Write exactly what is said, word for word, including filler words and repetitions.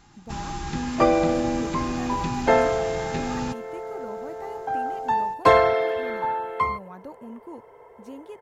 ᱡᱮᱜᱮᱫ